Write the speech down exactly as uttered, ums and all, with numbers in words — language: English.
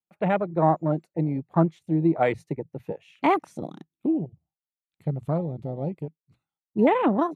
to have a gauntlet, and you punch through the ice to get the fish. Excellent. Ooh, kind of violent. I like it. Yeah, well,